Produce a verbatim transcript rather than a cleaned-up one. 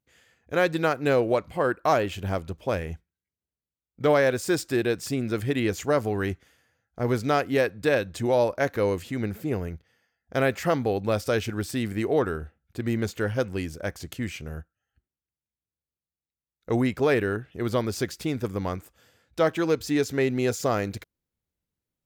and I did not know what part I should have to play. Though I had assisted at scenes of hideous revelry, I was not yet dead to all echo of human feeling, and I trembled lest I should receive the order to be Mister Headley's executioner. A week later, it was on the sixteenth of the month, Doctor Lipsius made me a sign to